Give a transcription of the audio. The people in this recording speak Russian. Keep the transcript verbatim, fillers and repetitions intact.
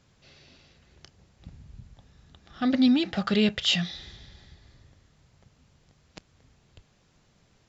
обними покрепче